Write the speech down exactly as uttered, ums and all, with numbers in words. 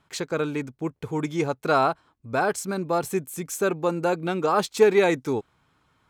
ಪ್ರೇಕ್ಷಕರಲ್ಲಿದ್ ಪುಟ್ಟ್ ಹುಡ್ಗಿ ಹತ್ರ batsman ಬಾರ್ಸಿದ್ sixer ಬಂದಾಗ್ ನಂಗ್ ಆಶ್ಚರ್ಯ ಆಯ್ತು.